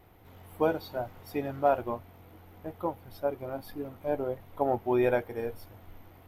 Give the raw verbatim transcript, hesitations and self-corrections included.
Fuerza, sin embargo, es confesar que no ha sido un héroe como pudiera creerse.